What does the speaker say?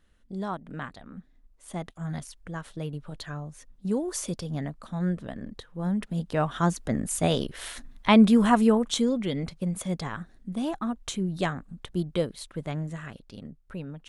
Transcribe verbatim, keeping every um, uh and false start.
"Lord, madam," said honest bluff Lady Portarles, "your sitting in a convent won't make your husband safe. And you have your children to consider. They are too young to be dosed with anxiety and premature